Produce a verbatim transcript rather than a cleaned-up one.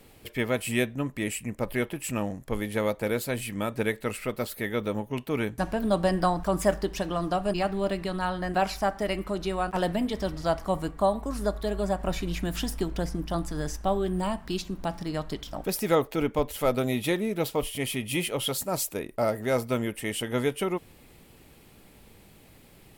Śpiewać jedną pieśń patriotyczną, powiedziała Teresa Zima, dyrektor Szprotawskiego Domu Kultury. Na pewno będą koncerty przeglądowe, jadło regionalne, warsztaty rękodzieła, ale będzie też dodatkowy konkurs, do którego zaprosiliśmy wszystkie uczestniczące zespoły na pieśń patriotyczną. Festiwal, który potrwa do niedzieli, rozpocznie się dziś o szesnastej, a gwiazdą jutrzejszego wieczoru